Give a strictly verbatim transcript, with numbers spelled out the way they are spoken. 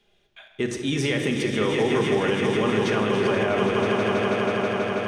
It's easy, I think, to go overboard, and one of the challenges I have